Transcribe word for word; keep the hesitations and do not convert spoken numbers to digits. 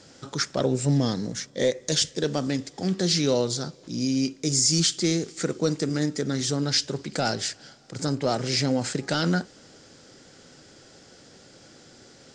para os humanos é extremamente contagiosa e existe frequentemente nas zonas tropicais, portanto a região africana.